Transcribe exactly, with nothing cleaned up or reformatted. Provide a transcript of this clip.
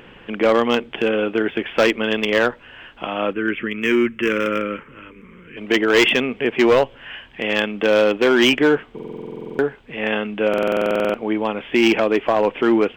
in government, uh, there's excitement in the air. Uh, there's renewed uh, um, invigoration, if you will, and uh, they're eager, and uh, we want to see how they follow through with